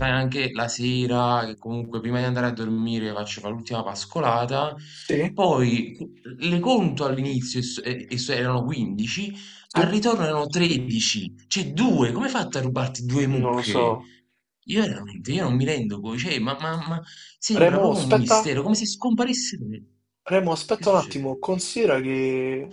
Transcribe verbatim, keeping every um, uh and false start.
sai, anche la sera, che comunque prima di andare a dormire faccio fare l'ultima pascolata, Sì. poi le conto all'inizio e, so- e- e so- erano quindici, al Sì. ritorno erano tredici, cioè due, come hai fatto a rubarti due Non lo mucche? so. Io veramente, io non mi rendo conto, cioè, ma, ma- ma sembra Remo, proprio un aspetta. mistero, come se scomparisse. Che Remo, aspetta un succede? attimo. Considera che